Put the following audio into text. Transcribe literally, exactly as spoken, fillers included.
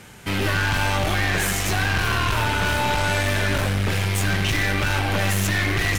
Now it's time to keep my face to me